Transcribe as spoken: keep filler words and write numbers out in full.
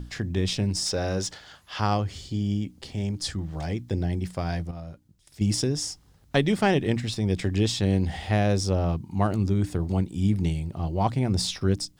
tradition says how he came to write the ninety-five uh, Thesis. I do find it interesting that tradition has uh, Martin Luther one evening uh, walking on the streets